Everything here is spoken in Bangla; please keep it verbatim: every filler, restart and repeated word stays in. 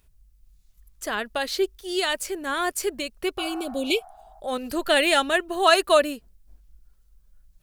চারপাশে কি আছে না আছে দেখতে পাই না বলে অন্ধকারে আমার ভয় করে।